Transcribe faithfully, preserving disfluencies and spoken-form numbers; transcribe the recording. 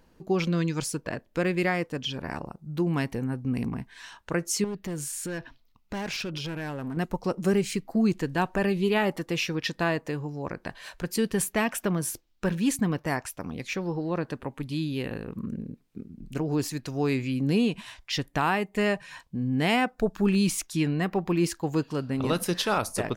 Кожний університет, перевіряйте джерела, думайте над ними, працюйте з першоджерелами, не покла... верифікуйте, да, перевіряйте те, що ви читаєте і говорите. Працюйте з текстами, з первісними текстами. Якщо ви говорите про події Другої світової війни, читайте не популістські, не популістсько викладені. Але це час, це,